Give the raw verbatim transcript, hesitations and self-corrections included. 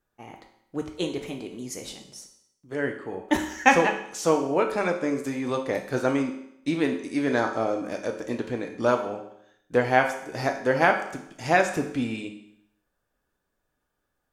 at with independent musicians. Very cool. So, so what kind of things do you look at? Because I mean, even even at, um, at the independent level, there have to, ha, there have to, has to be